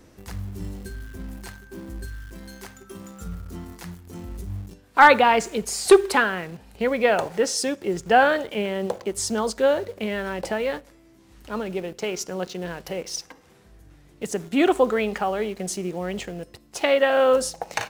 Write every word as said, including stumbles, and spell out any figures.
All right, guys, it's soup time. Here we go. This soup is done and it smells good. And I tell you, I'm gonna give it a taste and let you know how it tastes. It's a beautiful green color. You can see the orange from the potatoes.